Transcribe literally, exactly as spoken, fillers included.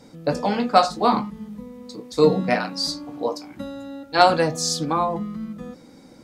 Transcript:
that only cost one to two gallons of water. Now that's small